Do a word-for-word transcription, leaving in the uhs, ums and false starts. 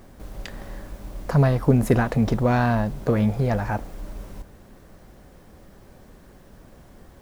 ทำไมคุณศิระถึงคิดว่าตัวเองเหี้ยล่ะครับ